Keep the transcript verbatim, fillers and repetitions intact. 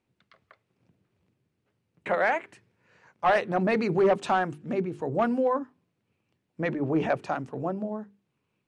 Correct? All right, now maybe we have time maybe for one more. Maybe we have time for one more.